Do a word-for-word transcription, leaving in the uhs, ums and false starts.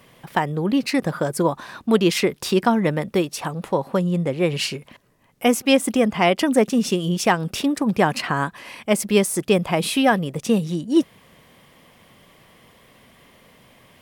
反奴隶制的合作，目的是提高人们对强迫婚姻的认识。S B S 电台正在进行一项听众调查 ，S B S 电台需要你的建议。